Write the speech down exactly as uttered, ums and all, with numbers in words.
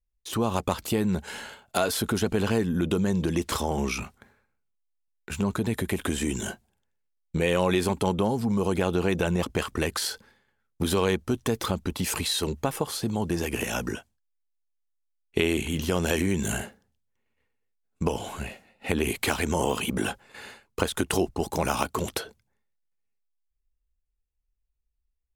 histoires appartiennent à ce que j'appellerais le domaine de l'étrange. Je n'en connais que quelques-unes. Mais en les entendant, vous me regarderez d'un air perplexe. Vous aurez peut-être un petit frisson, pas forcément désagréable. Et il y en a une. Bon, elle est carrément horrible, presque trop pour qu'on la raconte.